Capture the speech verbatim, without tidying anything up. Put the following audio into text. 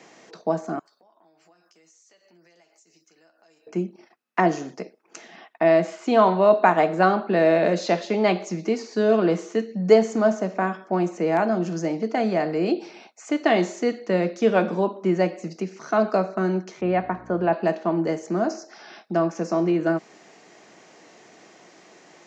trois cent trois, on voit que cette nouvelle activité-là a été ajoutée. Euh, si on va, par exemple, euh, chercher une activité sur le site desmosfr point c a, donc je vous invite à y aller. C'est un site euh, qui regroupe des activités francophones créées à partir de la plateforme Desmos. Donc, ce sont des